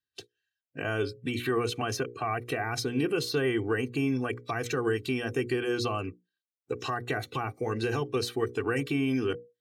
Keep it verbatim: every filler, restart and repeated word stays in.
Uh, Be Fearless Mindset Podcast, and give us a ranking, like five-star ranking. I think it is on the podcast platforms. It helps us with the ranking, the